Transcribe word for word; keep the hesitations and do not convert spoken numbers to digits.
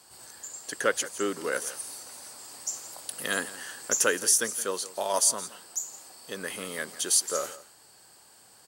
to cut your food with. And I tell you, this thing feels awesome in the hand. Just the